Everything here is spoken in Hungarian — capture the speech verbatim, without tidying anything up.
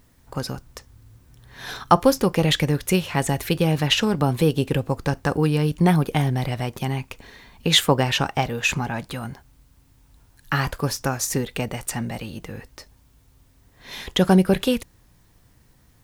kozott. A posztókereskedők cégházát figyelve sorban végigropogtatta ujjait, nehogy elmerevedjenek, és fogása erős maradjon. Átkozta a szürke decemberi időt. Csak amikor két